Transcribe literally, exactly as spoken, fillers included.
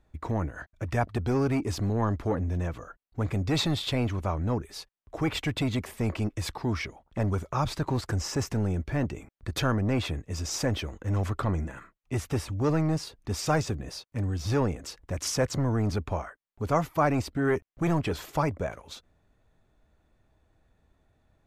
Corner, adaptability is more important than ever. When conditions change without notice, quick strategic thinking is crucial, and with obstacles consistently impending, determination is essential in overcoming them. It's this willingness, decisiveness, and resilience that sets Marines apart. With our fighting spirit, we don't just fight battles,